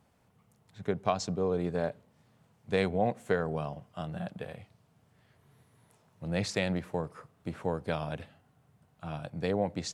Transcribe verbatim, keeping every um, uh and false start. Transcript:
There's a good possibility that they won't fare well on that day. When they stand before, before God, uh, they won't be